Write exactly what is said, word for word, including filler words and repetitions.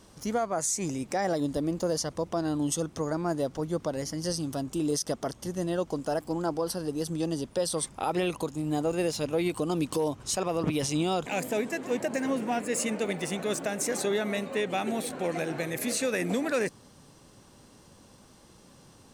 Iniciativa Basílica, el Ayuntamiento de Zapopan anunció el programa de apoyo para estancias infantiles que a partir de enero contará con una bolsa de diez millones de pesos. Habla el coordinador de Desarrollo Económico, Salvador Villaseñor. Hasta ahorita, ahorita tenemos más de ciento veinticinco estancias. Obviamente vamos por el beneficio del número de